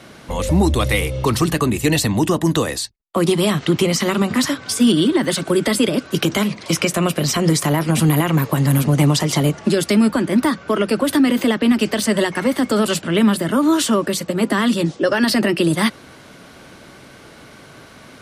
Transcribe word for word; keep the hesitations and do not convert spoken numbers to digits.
Mútuate. Consulta condiciones en Mutua punto es. Oye, Bea, ¿tú tienes alarma en casa? Sí, la de Securitas Direct. ¿Y qué tal? Es que estamos pensando instalarnos una alarma cuando nos mudemos al chalet. Yo estoy muy contenta. Por lo que cuesta merece la pena quitarse de la cabeza todos los problemas de robos o que se te meta alguien. Lo ganas en tranquilidad.